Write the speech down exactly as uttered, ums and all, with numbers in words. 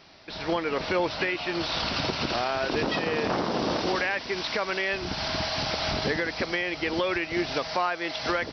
This is one of the fill stations. Uh, this is Port Atkins coming in. They're going to come in and get loaded using a five inch direct